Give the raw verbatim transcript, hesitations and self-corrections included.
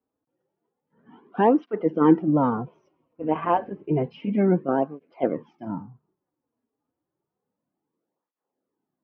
Homes were designed to last, with the houses in a Tudor Revival terrace style.